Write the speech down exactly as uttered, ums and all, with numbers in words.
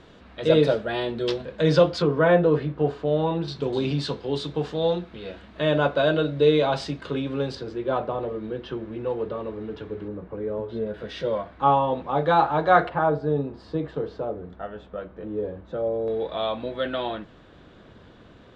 It's if, up to Randall. It's up to Randall if he performs the way he's supposed to perform. Yeah. And at the end of the day, I see Cleveland, since they got Donovan Mitchell. We know what Donovan Mitchell could do in the playoffs. Yeah, for sure. Um, I got I got Cavs in six or seven. I respect it. Yeah. So uh, moving on.